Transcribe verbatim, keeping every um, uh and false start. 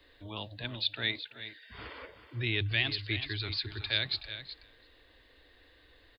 We'll demonstrate the advanced features of SuperText.